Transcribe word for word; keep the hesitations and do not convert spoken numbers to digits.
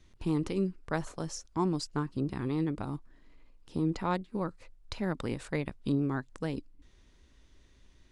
Panting, breathless, almost knocking down Annabelle, came Todd York, terribly afraid of being marked late.